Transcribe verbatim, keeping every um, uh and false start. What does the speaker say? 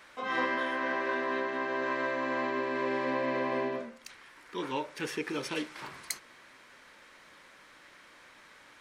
どうぞお手製ください。